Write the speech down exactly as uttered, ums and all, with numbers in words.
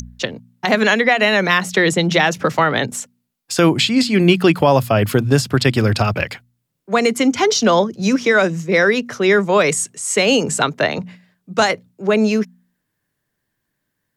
I have an undergrad and a master's in jazz performance. So she's uniquely qualified for this particular topic. When it's intentional, you hear a very clear voice saying something. But when you